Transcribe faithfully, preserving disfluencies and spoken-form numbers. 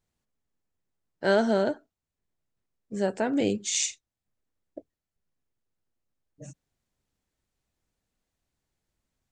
Aham, exatamente.